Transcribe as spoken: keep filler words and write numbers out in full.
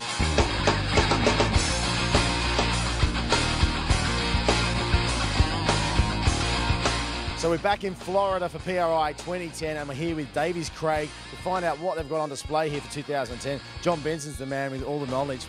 So we're back in Florida for P R I twenty ten, and we're here with Davies Craig to find out what they've got on display here for two thousand ten. John Benson's the man with all the knowledge.